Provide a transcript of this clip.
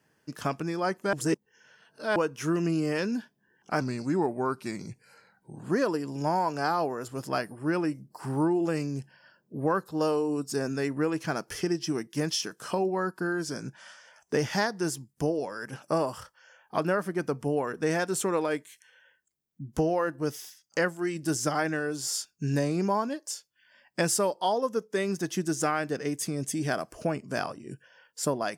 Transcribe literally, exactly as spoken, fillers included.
company like that. They, uh, what drew me in, I mean, we were working really long hours with like really grueling workloads, and they really kind of pitted you against your coworkers, and they had this board. Oh, I'll never forget the board. They had this sort of like board with every designer's name on it. And so all of the things that you designed at A T and T had a point value. So like